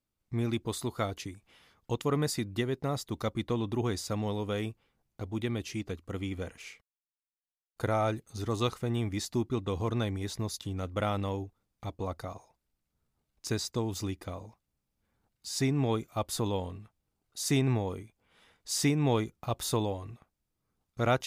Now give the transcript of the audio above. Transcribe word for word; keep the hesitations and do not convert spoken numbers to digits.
Milí poslucháči, otvorme si devätnástu kapitolu druhej Samuelovej a budeme čítať prvý verš. Kráľ s rozochvením vystúpil do hornej miestnosti nad bránou a plakal. Cestou vzlikal. Syn môj Absalón, syn môj, syn môj Absalón, radšej